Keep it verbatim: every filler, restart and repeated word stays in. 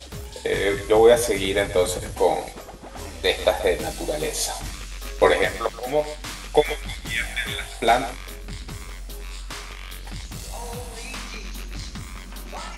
Eh, yo voy a seguir entonces con de estas de naturaleza. Por ejemplo, ¿cómo, cómo convierten las plantas